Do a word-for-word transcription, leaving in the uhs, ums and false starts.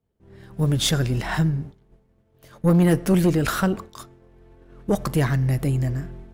ومن شغل الهم ومن الذل للخلق، واقض عنا ديننا